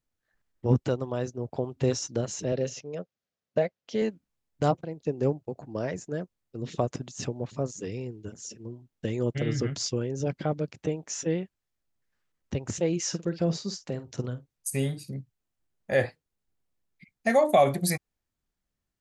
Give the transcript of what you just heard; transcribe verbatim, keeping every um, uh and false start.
Voltando mais no contexto da série, assim, até que dá para entender um pouco mais, né? Pelo fato de ser uma fazenda, se não tem outras Uhum. opções, acaba que tem que ser, tem que ser isso porque é o sustento, né? Sim, sim. É. É igual eu falo, tipo assim.